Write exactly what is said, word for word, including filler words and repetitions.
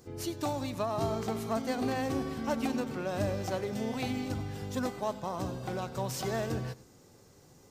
Si ton rivage fraternel à Dieu ne plaise, allez mourir, je ne crois pas que l'arc-en-ciel